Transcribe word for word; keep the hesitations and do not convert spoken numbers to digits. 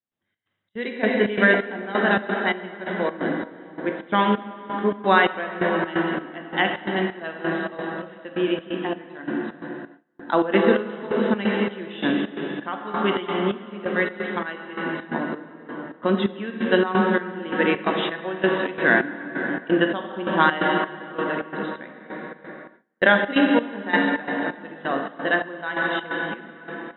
Zurich has delivered another outstanding performance with strong group-wide revenue momentum and excellent levels of profitability and returns. Our resolute focus on execution, coupled with a uniquely diversified business model, contribute to the long-term delivery of shareholders' return in the top quintile of the broader industry. There are three important aspects of the results that I would like to share with you.